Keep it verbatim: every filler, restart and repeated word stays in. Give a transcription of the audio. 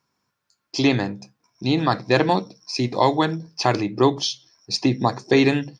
Clement, Neil McDermott, Sid Owen, Charlie Brooks, Steve McFadden